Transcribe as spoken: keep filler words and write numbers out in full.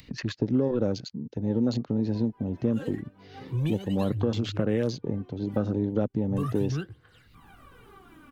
si usted logra tener una sincronización con el tiempo y, y acomodar todas sus tareas, entonces va a salir rápidamente de esto.